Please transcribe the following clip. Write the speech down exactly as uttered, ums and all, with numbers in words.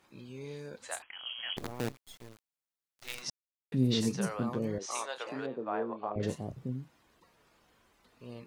You exactly. These yeah, shits are well. Seem like a really viable option. option. And